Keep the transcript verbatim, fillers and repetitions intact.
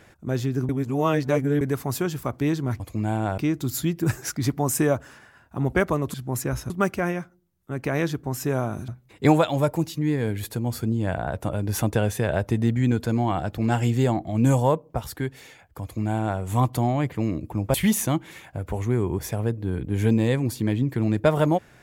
Bah, j'ai dribblé loin, j'ai dribblé le défenseur, j'ai frappé, j'ai marqué. Quand on a marqué tout de suite, parce que j'ai pensé à, à mon père pendant tout, j'ai pensé à ça. Toute ma carrière. Ma carrière, j'ai pensé à... Et on va, on va continuer justement, Sonny, à, à, de s'intéresser à tes débuts, notamment à, à ton arrivée en, en Europe, parce que quand on a vingt ans et que l'on, que l'on passe Suisse hein, pour jouer au, au Servette de, de Genève, on s'imagine que l'on n'est pas vraiment